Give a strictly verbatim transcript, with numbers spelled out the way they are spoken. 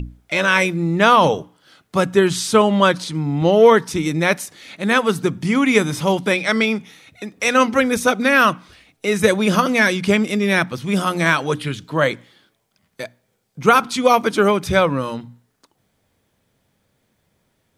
And I know, but there's so much more to you. And that's, and that was the beauty of this whole thing. I mean, and, and I'll bring this up now, is that we hung out. You came to Indianapolis. We hung out, which was great. Dropped you off at your hotel room.